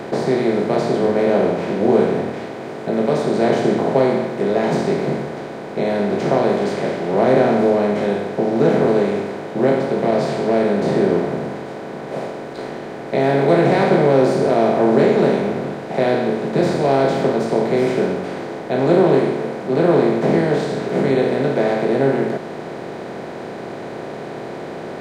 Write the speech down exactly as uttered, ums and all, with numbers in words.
the city, and the buses were made out of wood. And the bus was actually quite elastic. And the trolley just kept right on going, and it literally ripped the bus right in two. And what had happened was uh, a railing had dislodged from its location and literally, literally pierced Frida in the back and entered her